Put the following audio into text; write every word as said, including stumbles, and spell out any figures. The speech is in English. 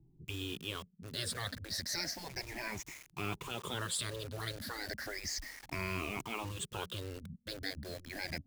be, you know, is not going to be successful. Then you have uh, Kyle Connor standing and blind in front of the crease uh, on a loose puck, and bing, bang, boom, you end up